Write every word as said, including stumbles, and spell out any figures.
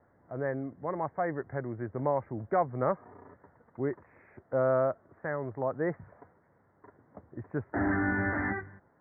And then one of my favourite pedals is the Marshall Governor, which uh, sounds like this. It's just